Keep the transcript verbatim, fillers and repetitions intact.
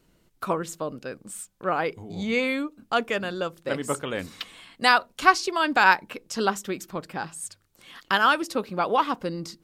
correspondence, right? Ooh. You are going to love this. Let me buckle in. Now, cast your mind back to last week's podcast. And I was talking about what happened